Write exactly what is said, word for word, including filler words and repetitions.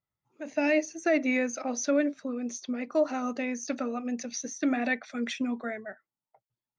Mathias's ideas also influenced Michael Halliday's development of systematic functional grammar.